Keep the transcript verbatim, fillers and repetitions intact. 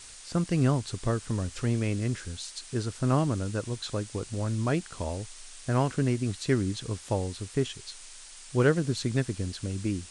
Something else apart from our three main interests is a phenomena that looks like what one might call an alternating series of falls of fishes, whatever the significance may be.